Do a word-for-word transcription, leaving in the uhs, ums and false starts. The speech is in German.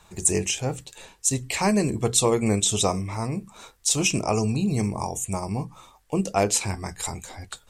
Gesellschaft sieht keinen überzeugenden Zusammenhang zwischen Aluminiumaufnahme und Alzheimer-Krankheit.